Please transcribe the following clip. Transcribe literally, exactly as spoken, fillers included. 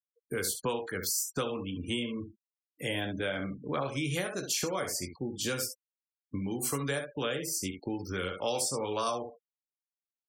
uh, spoke of stoning him. And, um, well, he had the choice. He could just move from that place. He could uh, also allow